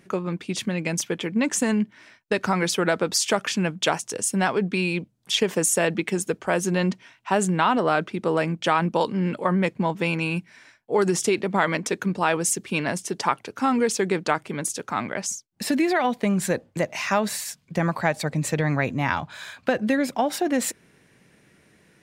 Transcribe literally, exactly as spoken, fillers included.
of impeachment against Richard Nixon that Congress wrote up obstruction of justice. And that would be, Schiff has said, because the president has not allowed people like John Bolton or Mick Mulvaney or the State Department to comply with subpoenas to talk to Congress or give documents to Congress. So these are all things that, that House Democrats are considering right now. But there's also this